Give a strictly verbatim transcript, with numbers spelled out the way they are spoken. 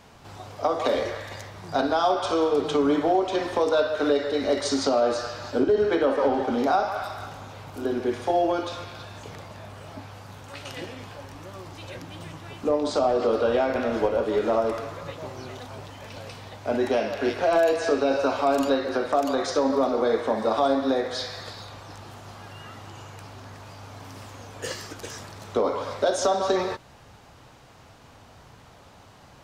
Okay, and now to, to reward him for that collecting exercise, a little bit of opening up, a little bit forward, long side or diagonal, whatever you like. And again, prepared so that the hind leg, the front legs don't run away from the hind legs. Good. That's something